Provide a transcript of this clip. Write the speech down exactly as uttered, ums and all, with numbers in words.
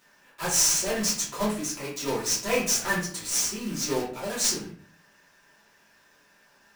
has sent to confiscate your estates and to seize your person.